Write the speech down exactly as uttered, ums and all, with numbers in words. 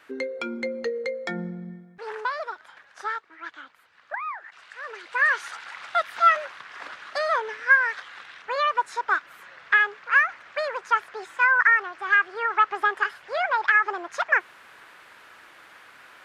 We made it, Jack Records. Woo! Oh my gosh. It's, um, Ian Hawk. We're the Chipettes. And, well, we would just be so honored to have you represent us. You made Alvin and the Chipmunks.